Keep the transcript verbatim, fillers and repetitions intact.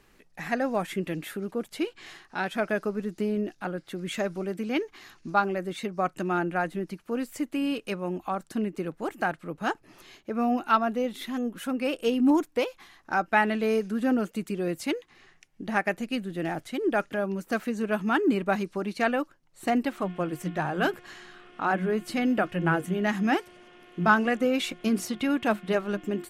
Hello Washington শুরু করছি। সরকার কবিরুদ্দিন আলোচ্য বিষয় বলে দিলেন বাংলাদেশের বর্তমান রাজনৈতিক পরিস্থিতি এবং অর্থনীতির উপর তার প্রভাব। এবং আমাদের সঙ্গে এই মুহূর্তে প্যানেলে দুজন অতিথি রয়েছেন, ঢাকা থেকে দুজনে আছেন। ডক্টর মুস্তাফিজুর রহমান, নির্বাহী পরিচালক, সেন্টার ফর পলিসি ডায়ালগ, আর রয়েছেন doctor Nazrin Ahmed, Bangladesh institute of development